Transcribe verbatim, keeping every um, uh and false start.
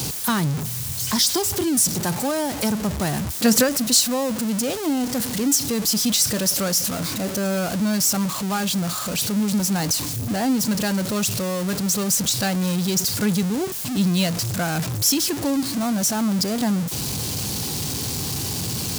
Ань, а что, в принципе, такое эр пэ пэ? Расстройство пищевого поведения – это, в принципе, психическое расстройство. Это одно из самых важных, что нужно знать. Да? Несмотря на то, что в этом словосочетании есть про еду и нет про психику, но на самом деле